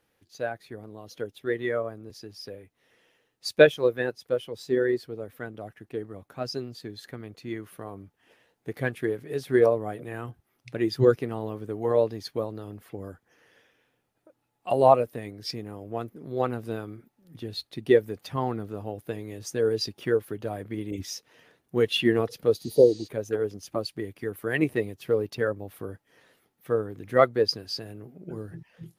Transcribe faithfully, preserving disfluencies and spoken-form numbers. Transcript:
Sachs here on Lost Arts Radio, and this is a special event, special series with our friend Doctor Gabriel Cousens, who's coming to you from the country of Israel right now, but he's working all over the world. He's well known for a lot of things. You know, one one of them, just to give the tone of the whole thing, is there is a cure for diabetes, which you're not supposed to say because there isn't supposed to be a cure for anything. It's really terrible for for the drug business, and we're